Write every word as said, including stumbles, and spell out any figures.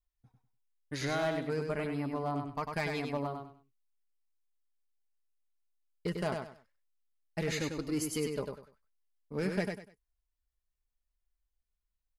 Жаль, выбора не было, пока не было. Итак, решил подвести итог. Вы хотите...